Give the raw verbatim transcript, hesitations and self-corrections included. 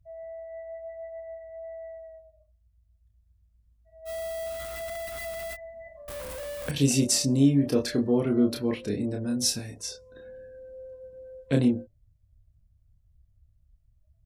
Er is iets nieuw dat geboren wilt worden in de mensheid. Een